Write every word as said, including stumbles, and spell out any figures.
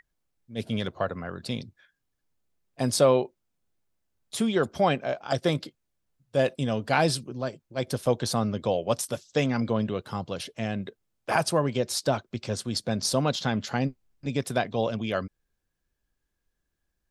making it a part of my routine. And so to your point, I, I think that, you know, guys would like, like to focus on the goal. What's the thing I'm going to accomplish? And that's where we get stuck, because we spend so much time trying to get to that goal, and we are